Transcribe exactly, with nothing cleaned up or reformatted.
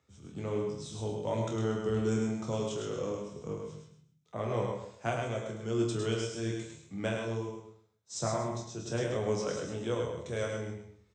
you know, this whole bunker Berlin culture of of I don't know, having like a militaristic metal sound to techno was like, I mean, yo, okay, I mean,